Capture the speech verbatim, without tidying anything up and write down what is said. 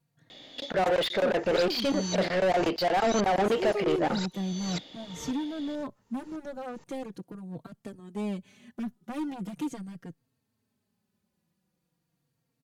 Les proves que ho requereixin es realitzarà una única crida. みたいな汁物、真物が売ってあるところもあったので、まあ、バインミーだけじゃなく